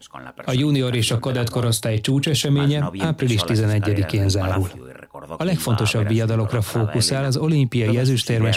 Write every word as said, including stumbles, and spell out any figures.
A junior és a kadett korosztály csúcseseménye április tizenegyedikén zárul. A legfontosabb viadalokra fókuszál az olimpiai ezüstérmes